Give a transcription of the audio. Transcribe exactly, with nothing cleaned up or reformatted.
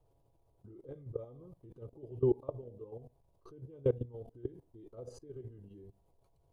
Le Mbam est un cours d'eau abondant, très bien alimenté et assez régulier.